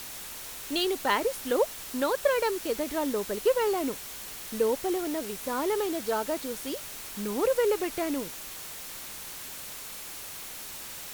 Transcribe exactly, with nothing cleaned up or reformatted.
నేను పారిస్లో Notre them cathedral లోపలికి వెళ్ళాను, లోపల ఉన్న విశాలమైన జాగా చూసి నోరు వెళ్ళబెట్టాను.